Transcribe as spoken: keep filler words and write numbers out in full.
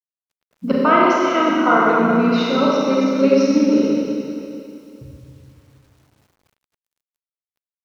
The Paris Ham carving movie shows takes place in Italy.